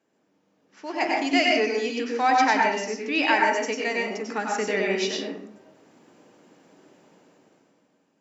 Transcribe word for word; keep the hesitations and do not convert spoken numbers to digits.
Fu had pleaded guilty to four charges with three others taken into consideration.